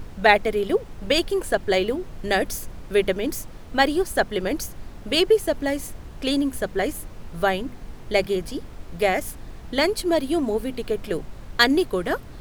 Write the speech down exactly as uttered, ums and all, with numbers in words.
బ్యాటరీలు, baking సప్లైలు, nuts, vitamins మరియు supplements, baby supplies, cleaning supplies, wine, luggage, gas, lunch మరియు movie టిక్కెట్లు అన్నీ కూడా